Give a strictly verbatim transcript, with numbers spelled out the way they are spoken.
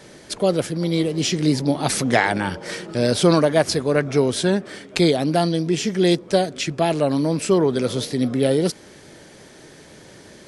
Squadra femminile di ciclismo afghana, eh, sono ragazze coraggiose che andando in bicicletta ci parlano non solo della sostenibilità della